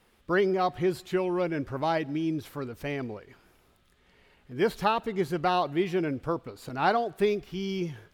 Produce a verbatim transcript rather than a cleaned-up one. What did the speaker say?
bring up his children and provide means for the family. And this topic is about vision and purpose, and I don't think he